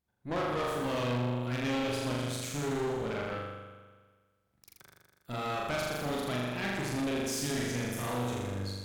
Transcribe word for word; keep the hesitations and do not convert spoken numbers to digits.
Mark Ruffalo, I know this much is true, whatever. Uh, best performance by an actress in limited series anthology winners.